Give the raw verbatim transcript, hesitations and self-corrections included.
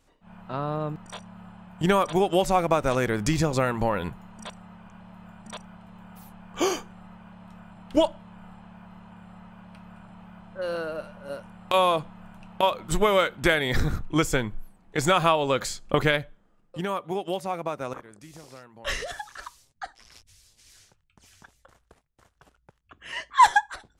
Um. You know what? We'll we'll talk about that later. The details aren't important. What? Uh. Uh. Uh. uh wait, wait, Danny. Listen, it's not how it looks. Okay. You know what? We'll we'll talk about that later. The details aren't important.